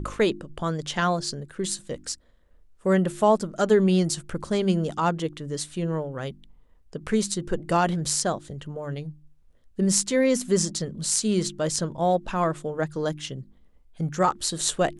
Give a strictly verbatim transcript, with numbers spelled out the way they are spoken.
crape upon the chalice and the crucifix, for in default of other means of proclaiming the object of this funeral rite, the priest had put God himself into mourning. The mysterious visitant was seized by some all-powerful recollection, and drops of sweat